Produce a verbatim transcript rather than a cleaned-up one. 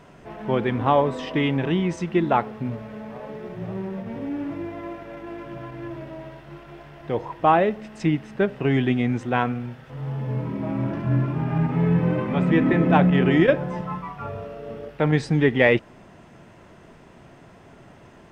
Vor dem Haus stehen riesige Latten. Doch bald zieht der Frühling ins Land. Was wird denn da gerührt? Da müssen wir gleich